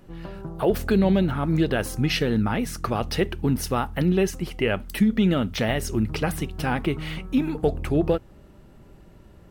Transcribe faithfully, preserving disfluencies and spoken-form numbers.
Aufgenommen haben wir das Michel Mais Quartett und zwar anlässlich der Tübinger Jazz- und Klassiktage im Oktober.